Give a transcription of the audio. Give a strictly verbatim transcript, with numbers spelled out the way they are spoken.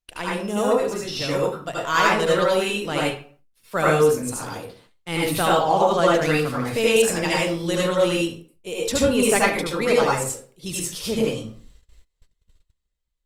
I know it was a joke, but I literally like froze inside and felt all the blood drain from my face. I mean, I literally, it took me a second to realize he's kidding.